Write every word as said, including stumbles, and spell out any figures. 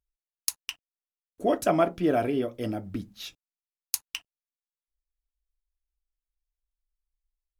Kuota mar piero ariyo en abich.